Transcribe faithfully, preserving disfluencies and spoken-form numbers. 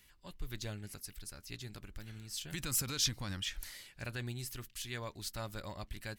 odpowiedzialny za cyfryzację. Dzień dobry, panie ministrze. Witam serdecznie, kłaniam się. Rada Ministrów przyjęła ustawę o aplikacji